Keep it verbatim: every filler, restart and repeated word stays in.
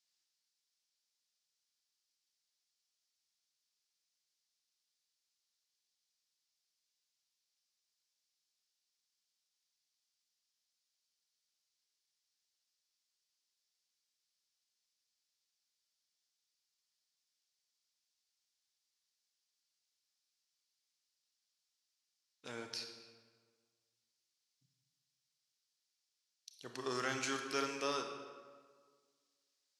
Evet. Ya bu öğrenci yurtlarında